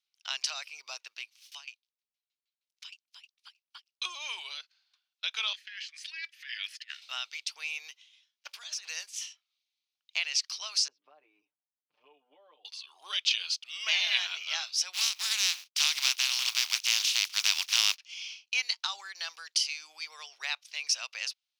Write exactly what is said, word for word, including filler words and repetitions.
I'm talking about the big fight. Fight, fight, fight, fight. Ooh, a, a good old-fashioned slapfest. Uh, between the president and his closest buddy. The world's richest man. man. Yeah, so we're, we're going to talk about that a little bit with Dan Schaefer. That will come up in hour number two. We will wrap things up as